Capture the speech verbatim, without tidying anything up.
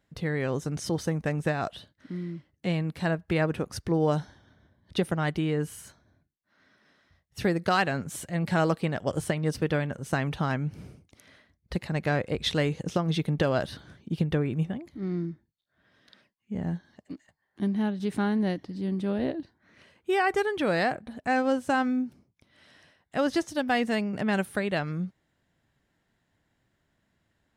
materials and sourcing things out mm. and kind of be able to explore different ideas through the guidance and kind of looking at what the seniors were doing at the same time to kind of go, actually, as long as you can do it, you can do anything. Mm. Yeah. And how did you find that? Did you enjoy it? Yeah, I did enjoy it. It was um, it was just an amazing amount of freedom.